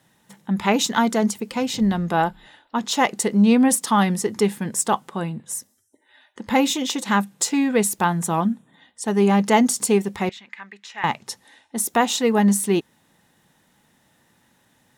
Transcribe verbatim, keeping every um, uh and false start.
and patient identification number are checked at numerous times at different stop points. The patient should have two wristbands on, so the identity of the patient can be checked, especially when asleep.